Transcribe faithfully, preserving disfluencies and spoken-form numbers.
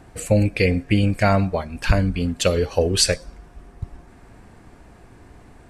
風景邊間雲吞麵最好食